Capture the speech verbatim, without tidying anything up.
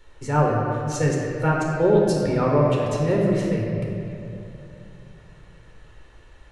Allen says that ought to be our object in everything.